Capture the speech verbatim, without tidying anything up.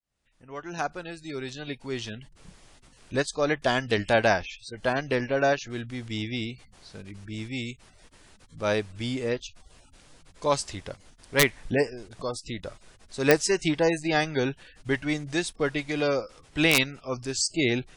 And what will happen is the original equation, let's call it tan delta dash. So tan delta dash will be B V, sorry, B V by B H cos theta, right? Le cos theta. So let's say theta is the angle between this particular plane of this scale